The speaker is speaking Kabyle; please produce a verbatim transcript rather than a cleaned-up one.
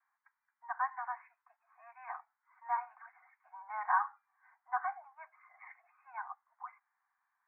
نغنى راسيتي سريع سمعي لوسس كنارا نغني يبس فليسيغ بوس